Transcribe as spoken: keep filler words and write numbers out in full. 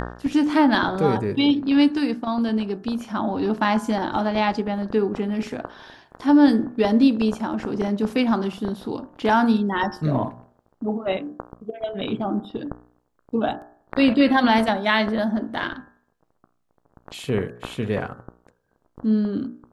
就是太难了，对对对，因为因为对方的那个逼抢，我就发现澳大利亚这边的队伍真的是，他们原地逼抢，首先就非常的迅速，只要你一拿球，嗯，就会一个人围上去，对，所以对他们来讲压力真的很大。是是这样。嗯，